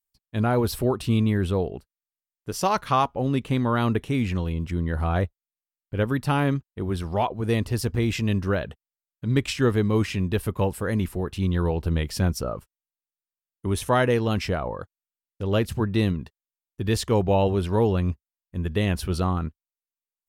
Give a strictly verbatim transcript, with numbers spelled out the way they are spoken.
and I was fourteen years old. The sock hop only came around occasionally in junior high, but every time it was wrought with anticipation and dread, a mixture of emotion difficult for any fourteen-year-old to make sense of. It was Friday lunch hour. The lights were dimmed, the disco ball was rolling, and the dance was on.